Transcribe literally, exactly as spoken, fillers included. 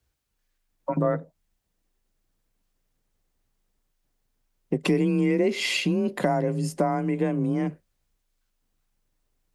Não dá. Eu queria ir em Erechim, cara, visitar uma amiga minha.